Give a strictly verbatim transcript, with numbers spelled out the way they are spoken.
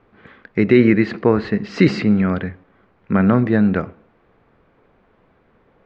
Ed egli rispose: Sì, Signore, ma non vi andò.